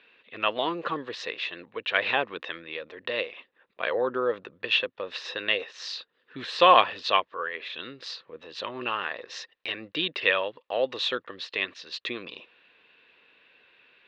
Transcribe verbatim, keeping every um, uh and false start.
In a long conversation which I had with him the other day, by order of the Bishop of Senés, who saw his operations with his own eyes, and detailed all the circumstances to me.